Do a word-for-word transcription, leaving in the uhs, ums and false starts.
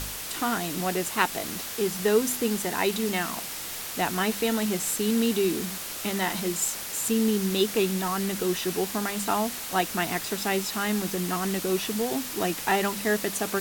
time, what has happened is those things that I do now, that my family has seen me do, and that has seen me make a non-negotiable for myself, like my exercise time was a non-negotiable. Like, I don't care if it's upper